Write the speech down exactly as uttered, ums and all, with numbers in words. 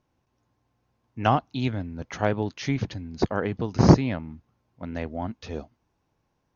Not even the tribal chieftains are able to see him when they want to.